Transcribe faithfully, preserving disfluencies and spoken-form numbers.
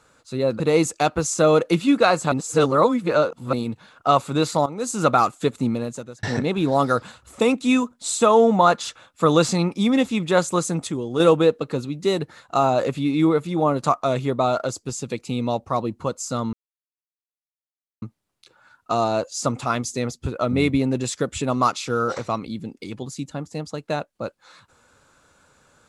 So yeah, today's episode, if you guys haven't still, we've uh, uh, for this long, this is about fifty minutes at this point, maybe longer. Thank you so much for listening, even if you've just listened to a little bit, because we did. Uh, if you, you if you want to talk, uh, hear about a specific team, I'll probably put some. Uh, some timestamps, uh, maybe in the description. I'm not sure if I'm even able to see timestamps like that, but